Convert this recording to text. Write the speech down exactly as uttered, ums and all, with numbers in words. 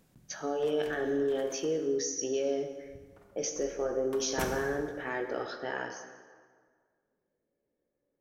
های امنیتی روسیه استفاده می‌شوند پرداخته است.